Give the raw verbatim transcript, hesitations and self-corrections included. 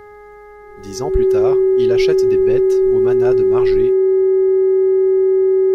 Dix ans plus tard, il achète des bêtes au manat de Margé.